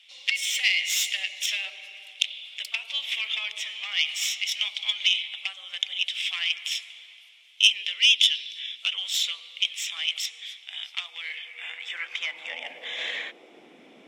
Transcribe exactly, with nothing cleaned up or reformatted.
This says that uh, the battle for hearts and minds is not only a battle that we need to fight in the region, but also inside uh, our uh, European Union.